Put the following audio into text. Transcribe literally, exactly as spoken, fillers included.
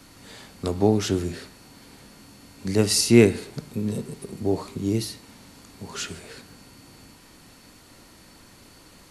но Бог живых. Для всех Бог есть, Бог живых.